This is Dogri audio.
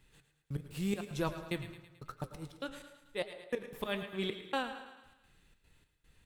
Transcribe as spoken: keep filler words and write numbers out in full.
मिगी अज्ज अपने बैंक खाते च टैक्स रिफंड मिलेआ।